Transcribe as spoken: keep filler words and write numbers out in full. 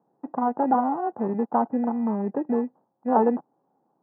coi cái đó thì đi coi phim năm mười trước đi, rồi lên